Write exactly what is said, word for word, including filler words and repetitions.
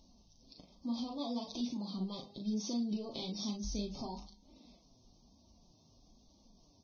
Muhammad Latif Muhammad, Vincent Leow and Han Sai Por.